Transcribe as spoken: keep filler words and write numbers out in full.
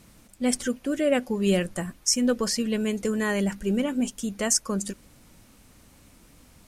La estructura era cubierta, siendo posiblemente una de las primeras mezquitas construidas.